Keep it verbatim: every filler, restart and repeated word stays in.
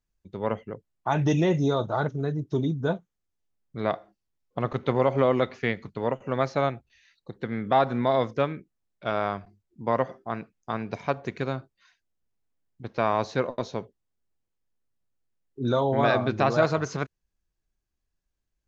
كنت بروح له. عند النادي ياض، عارف النادي التوليب ده؟ لا، انا كنت بروح له، اقول لك فين كنت بروح له مثلا. كنت من بعد الموقف ده آه بروح عن... عند حد كده بتاع عصير قصب. اللي هو ورا ما- عند بتاع عصير قصب الواحة. لسه فاتح.